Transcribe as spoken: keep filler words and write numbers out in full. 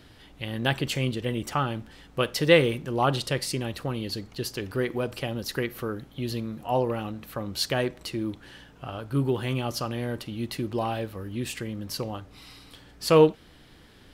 And that could change at any time. But today, the Logitech C nine twenty is a, just a great webcam. It's great for using all around, from Skype to uh, Google Hangouts on Air to YouTube Live or Ustream and so on. So